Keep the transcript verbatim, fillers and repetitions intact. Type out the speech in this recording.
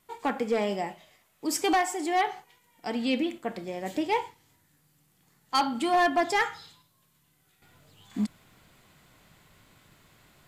Cut जाएगा। उसके बाद से जो है और ये भी कट जाएगा, ठीक है। अब जो है बचा